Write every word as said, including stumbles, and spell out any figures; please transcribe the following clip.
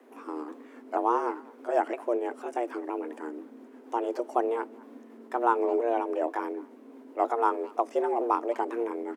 แต่ว่าก็อยากให้คุณเนี่ยเข้าใจทางเราเหมือนกันตอนนี้ทุกคนเนี่ยกำลังลงเรือลำเดียวกันเรากำลังตกที่นั่งลำบากด้วยกันทั้งนั้นนะ